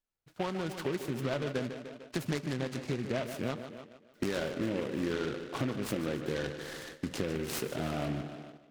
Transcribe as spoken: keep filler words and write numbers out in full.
form those choices rather than just making an educated guess, you know? Yeah, you know, you're one hundred percent right there, because um,